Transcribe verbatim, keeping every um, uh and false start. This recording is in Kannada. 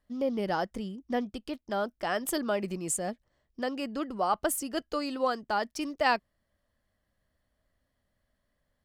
ನೆನ್ನೆ ರಾತ್ರಿ ನನ್ ಟಿಕೆಟ್‌ನ ಕ್ಯಾನ್ಸಲ್ ಮಾಡಿದೀನಿ ಸರ್. ನಂಗೆ ದುಡ್ಡ್ ವಾಪಸ್ ಸಿಗತ್ತೋ ಇಲ್ವೋ ಅಂತ ಚಿಂತೆ ಆಗ್ತಿದೆ.